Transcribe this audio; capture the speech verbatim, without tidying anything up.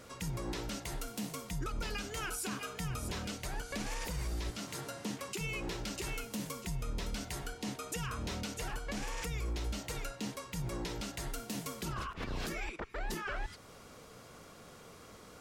Los de la NASA. King, King. Da, da, di, di. Da, di, da.